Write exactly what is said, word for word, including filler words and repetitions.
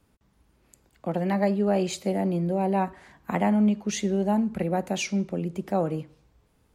Ordenagailua ixtera nindoala hara non ikusi dudan pribatasun politika hori.